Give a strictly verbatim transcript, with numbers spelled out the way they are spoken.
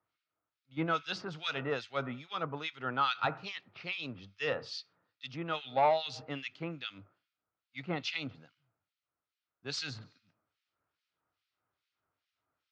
You know, this is what it is, whether you want to believe it or not. I can't change this. Did you know laws in the kingdom, you can't change them? This is,